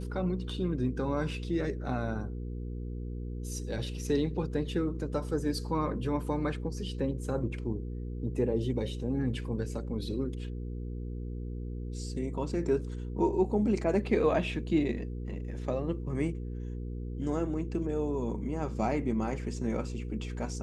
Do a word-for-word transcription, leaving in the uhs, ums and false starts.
ficar muito tímido. Então, eu acho que a, a- se- acho que seria importante eu tentar fazer isso com a- de uma forma mais consistente, sabe? Tipo, interagir bastante, conversar com os outros. Sim, com certeza. O, o complicado é que eu acho que, é, falando por mim, não é muito meu minha vibe mais pra esse negócio tipo, de ficar